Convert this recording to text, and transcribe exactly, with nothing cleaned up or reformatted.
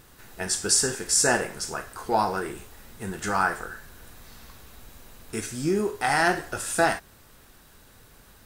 and specific settings like quality in the driver. If you add effect